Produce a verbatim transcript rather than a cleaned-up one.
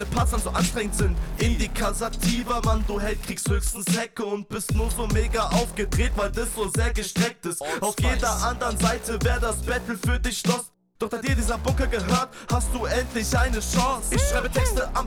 Parts dann so anstrengend sind. Indica Sativa, Mann, du Held, kriegst höchstens Hecke und bist nur so mega aufgedreht, weil das so sehr gestreckt ist. Auf jeder anderen Seite wär das Battle für dich Schloss. Doch da dir dieser Bunker gehört, hast du endlich eine Chance. Ich schreibe Texte am